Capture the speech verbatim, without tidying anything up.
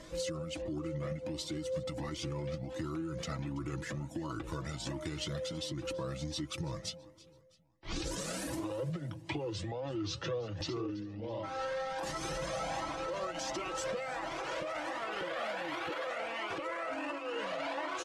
Service boarded ninety plus states with device and eligible carrier and timely redemption required. Card has no cash access and expires in six months. I think Plus Minus can't tell you why. Murray steps back.